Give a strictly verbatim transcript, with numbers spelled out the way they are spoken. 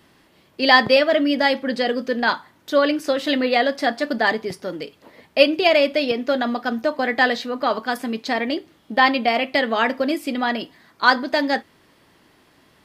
ఇలా దేవర మీద ఇప్పుడు జరుగుతున్న ట్రోలింగ్ సోషల్ మీడియాలో చర్చకు దారితీస్తోంది. ఎన్టీఆర్ అయితే ఎంతో నమ్మకంతో కొరటాల శివకు అవకాశం ఇచ్చారని, దాన్ని డైరెక్టర్ వాడుకుని సినిమాని అద్భుతంగా